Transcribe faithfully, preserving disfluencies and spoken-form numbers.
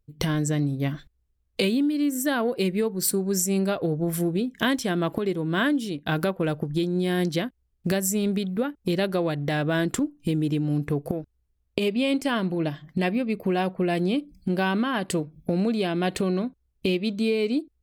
Tanzania eyimirizzaawo ebyobusuubuzi nga obuvubi anti amakolero mangi agakola ku byennyanja gazimbiddwa era gawadde abantu emirimu ntoko. Ebyentambula nabyo bikulaakulanye ng'amaato omuli amatono, ebidyeri